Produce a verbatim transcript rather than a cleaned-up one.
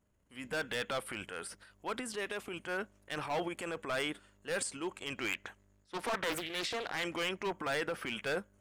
with the data filters. What is data filter and how we can apply it? Let's look into it. So for designation, I am going to apply the filter.